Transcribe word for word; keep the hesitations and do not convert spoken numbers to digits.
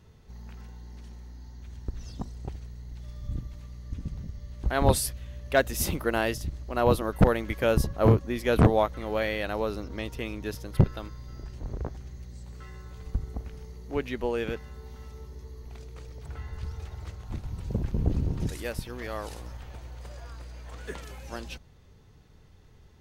I almost got desynchronized when I wasn't recording because I w these guys were walking away and I wasn't maintaining distance with them. Would you believe it? But yes, here we are. French.